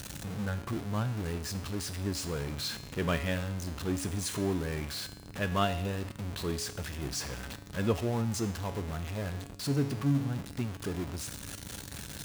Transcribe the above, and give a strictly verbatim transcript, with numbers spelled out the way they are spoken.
And I put my legs in place of his legs, and my hands in place of his forelegs, and my head in place of his head, and the horns on top of my head, so that the brute might think that it was